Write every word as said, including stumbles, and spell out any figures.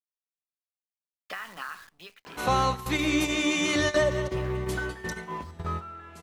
Danach wirkt es.